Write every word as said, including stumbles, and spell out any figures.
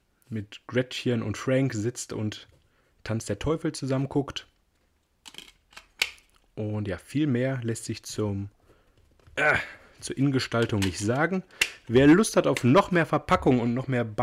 mit Gretchen und Frank sitzt und Tanz der Teufel zusammen guckt. Und ja, viel mehr lässt sich zum, äh, zur Innengestaltung nicht sagen. Wer Lust hat auf noch mehr Verpackung und noch mehr